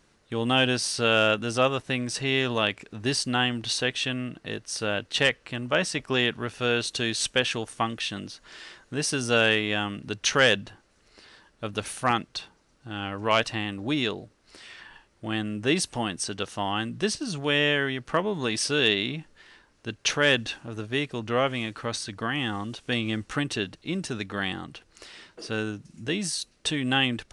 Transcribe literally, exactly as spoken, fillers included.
You'll notice uh, there's other things here like this named section. It's uh, check, and basically it refers to special functions. This is a um, the tread of the front uh, right hand wheel. When these points are defined, this is where you probably see the tread of the vehicle driving across the ground being imprinted into the ground. So these two named